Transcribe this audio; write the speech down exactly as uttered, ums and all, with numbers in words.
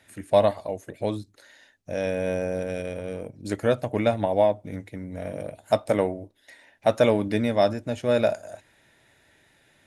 في الفرح أو في الحزن. آه، ذكرياتنا كلها مع بعض. يمكن آه، حتى لو حتى لو الدنيا بعدتنا شوية، لا